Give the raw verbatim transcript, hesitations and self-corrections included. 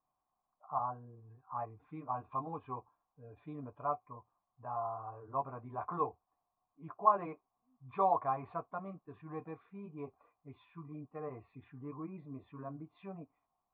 al, al, film, al famoso eh, film tratto dall'opera di Laclos, il quale gioca esattamente sulle perfidie e sugli interessi, sugli egoismi e sulle ambizioni